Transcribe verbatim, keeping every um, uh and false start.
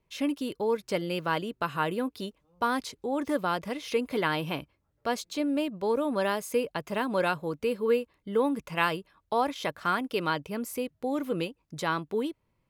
दक्षिण की ओर चलने वाली पहाड़ियों की पाँच ऊर्ध्वाधर श्रृंखलाएँ हैं, पश्चिम में बोरोमुरा से अथरामुरा होते हुए लोंगथराई और शखान के माध्यम से पूर्व में जाम्पुई।